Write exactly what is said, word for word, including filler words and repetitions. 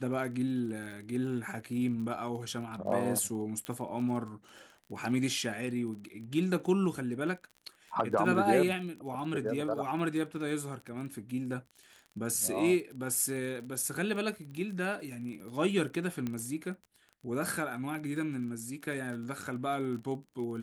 ده بقى جيل جيل حكيم بقى وهشام اه عباس ومصطفى قمر وحميد الشاعري، والجيل ده كله خلي بالك حاج ابتدى عمرو بقى دياب. يعمل، عمرو وعمرو دياب دياب طلع. وعمرو دياب ابتدى يظهر كمان في الجيل ده. بس اه ايه بس بس خلي بالك الجيل ده يعني غير كده في المزيكا، ودخل انواع جديدة من المزيكا، يعني دخل بقى البوب